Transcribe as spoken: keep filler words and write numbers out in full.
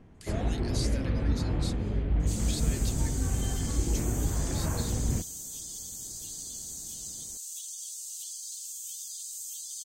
for like aesthetic reasons or scientific purposes.